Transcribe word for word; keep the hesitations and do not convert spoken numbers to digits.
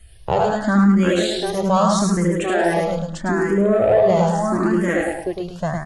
Other combinations have also been tried, trying more or less on their equity factor.